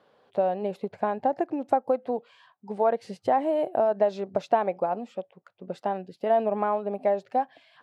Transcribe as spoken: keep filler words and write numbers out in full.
нещо и така нататък, но това, което говорех с тях е, а, даже баща ми е гладно, защото като баща на дъщеря е нормално да ми каже така,